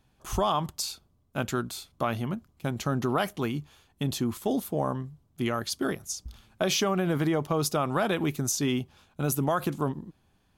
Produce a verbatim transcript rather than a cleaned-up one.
prompt entered by a human can turn directly into full-form V R experience. As shown in a video post on Reddit, we can see, and as the market rem-